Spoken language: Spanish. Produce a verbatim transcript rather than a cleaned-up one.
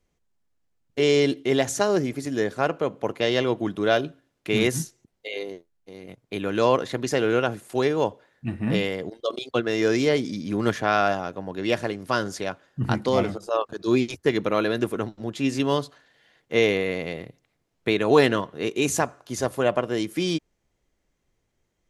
El, el asado es difícil de dejar, pero porque hay algo cultural que Ujú, es eh, eh, el olor, ya empieza el olor a fuego ujú, eh, un domingo al mediodía y, y uno ya como que viaja a la infancia, ujú, a todos los claro. asados que tuviste, que probablemente fueron muchísimos. eh, pero bueno, e- esa quizás fue la parte difícil.